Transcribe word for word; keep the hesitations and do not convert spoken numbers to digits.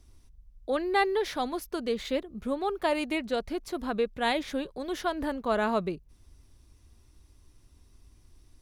অন্যান্য সমস্ত দেশের ভ্রমণকারীদের যথেচ্ছভাবে প্রায়শই অনুসন্ধান করা হবে।